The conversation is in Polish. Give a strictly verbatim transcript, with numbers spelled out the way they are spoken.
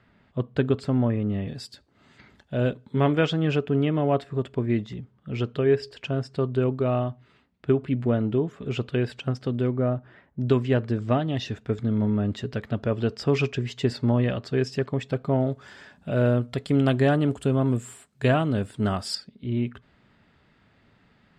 od tego, co moje nie jest. Mam wrażenie, że tu nie ma łatwych odpowiedzi, że to jest często droga prób i błędów, że to jest często droga dowiadywania się w pewnym momencie tak naprawdę, co rzeczywiście jest moje, a co jest jakąś taką takim nagraniem, które mamy wgrane w nas i